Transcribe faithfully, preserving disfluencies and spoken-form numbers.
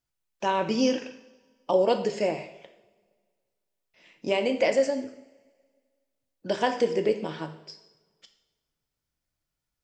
تعبير أو رَد فعل. يعني أنت أساسًا دخلت في debate مع حد.